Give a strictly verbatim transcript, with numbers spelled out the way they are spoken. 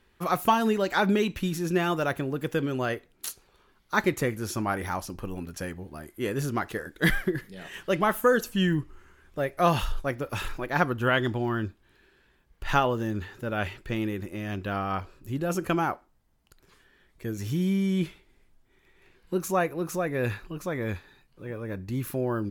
I finally, like, I've made pieces now that I can look at them and, like, I could take this to somebody's house and put it on the table. Like, yeah, this is my character. Yeah. Like, my first few, like, oh, like, the like I have a Dragonborn Paladin that I painted, and uh, he doesn't come out. Because he looks like, looks like a, looks like a, like a, like a deformed